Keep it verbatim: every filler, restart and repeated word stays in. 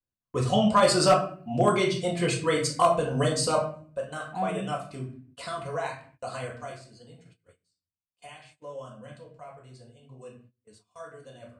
With home prices up, mortgage interest rates up, and rents up, but not quite enough to counteract the higher prices and interest rates. Cash flow on rental properties in Inglewood is harder than ever.